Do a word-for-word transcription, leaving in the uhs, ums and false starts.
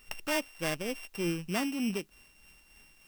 Bus service to London Vic.